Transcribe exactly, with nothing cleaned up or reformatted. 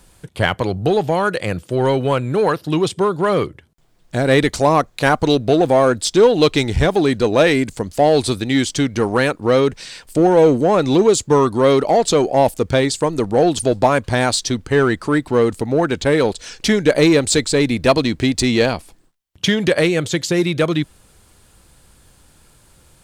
Capitol Boulevard and four oh one North Lewisburg Road. At eight o'clock, Capitol Boulevard still looking heavily delayed from Falls of the Neuse to Durant Road. four oh one Lewisburg Road also off the pace from the Rollsville bypass to Perry Creek Road. For more details, tune to A M six eighty W P T F. Tune to A M six eighty W P T F.